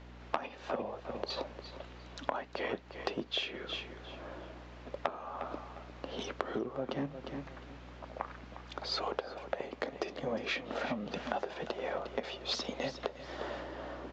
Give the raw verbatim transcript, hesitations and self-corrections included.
I thought I could teach you uh, Hebrew again, again, sort of a continuation from the other video if you've seen it.